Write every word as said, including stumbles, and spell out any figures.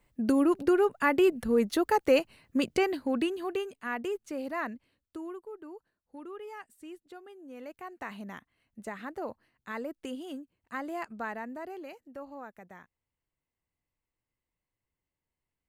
ᱫᱩᱲᱩᱵ ᱫᱩᱲᱩᱵ ᱟᱹᱰᱤ ᱫᱷᱳᱨᱡᱳ ᱠᱟᱛᱮ ᱢᱤᱫᱴᱟᱝ ᱦᱩᱰᱤᱧ ᱦᱩᱰᱤᱧ ᱟᱹᱰᱤ ᱪᱮᱦᱨᱟᱱ ᱛᱩᱲ ᱜᱩᱰᱩ ᱦᱩᱲᱩ ᱨᱮᱭᱟᱜ ᱥᱤᱥ ᱡᱚᱢᱤᱧ ᱧᱮᱞᱮ ᱠᱟᱱ ᱛᱟᱦᱮᱱᱟ ᱡᱟᱦᱟᱸ ᱫᱚ ᱟᱞᱮ ᱛᱤᱦᱤᱧ ᱟᱞᱮᱭᱟᱜ ᱵᱟᱨᱟᱱᱫᱟ ᱨᱮᱞᱮ ᱫᱚᱦᱚ ᱟᱠᱟᱫᱟ ᱾